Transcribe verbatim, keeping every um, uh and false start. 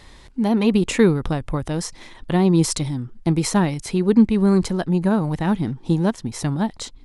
"That may be true," replied Porthos, "but I am used to him, and besides, he wouldn't be willing to let me go without him. He loves me so much."